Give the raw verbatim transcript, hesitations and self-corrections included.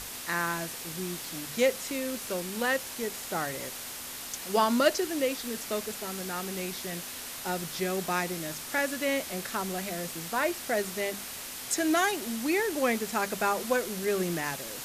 as we can get to. So let's get started. While much of the nation is focused on the nomination of Joe Biden as president and Kamala Harris as vice president, tonight we're going to talk about what really matters.